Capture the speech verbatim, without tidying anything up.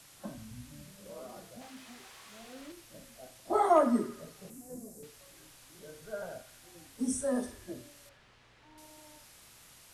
Where are you? He said,